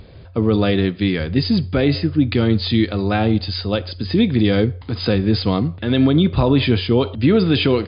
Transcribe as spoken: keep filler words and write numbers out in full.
a related video. This is basically going to allow you to select a specific video, let's say this one, and then when you publish your short, viewers of the short